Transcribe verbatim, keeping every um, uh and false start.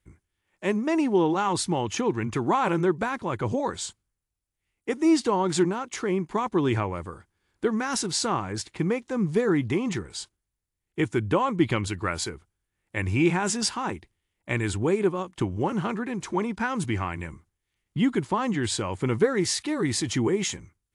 and many will allow small children to ride on their back like a horse. If these dogs are not trained properly, however, their massive size can make them very dangerous. If the dog becomes aggressive, and he has his height and his weight of up to one hundred twenty pounds behind him, you could find yourself in a very scary situation.